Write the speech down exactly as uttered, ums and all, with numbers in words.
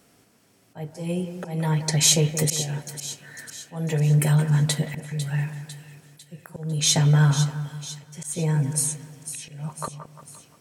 By day, by night I shape this earth, wandering gallivanter everywhere. They call me Shamal, Tessians, Shiroko.